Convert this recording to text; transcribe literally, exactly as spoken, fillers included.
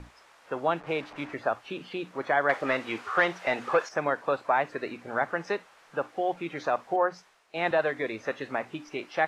the one-page Future Self cheat sheet, which I recommend you print and put somewhere close by so that you can reference it, the full Future Self course, and other goodies such as my Peakscape checklist.